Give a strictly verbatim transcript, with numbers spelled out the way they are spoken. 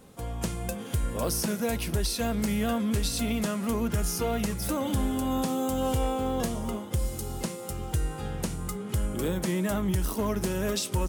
واسه دک بشم میام بشینم رو دستای تو، ببینم یه خورده عشق با